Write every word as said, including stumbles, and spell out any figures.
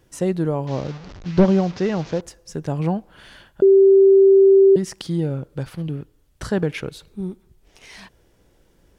essaye de leur euh, d'orienter en fait cet argent euh, qui euh, bah, font de très belles choses. Mmh.